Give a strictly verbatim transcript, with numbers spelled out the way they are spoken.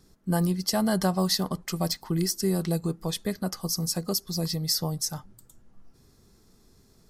Na niewidziane dawał się odczuwać kulisty i odległy pośpiech nadchodzącego spoza ziemi słońca.